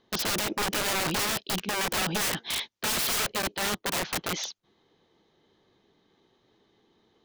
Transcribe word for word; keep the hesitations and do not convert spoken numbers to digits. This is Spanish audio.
sobre meteorología y climatología, todos ellos editados por el Fotes.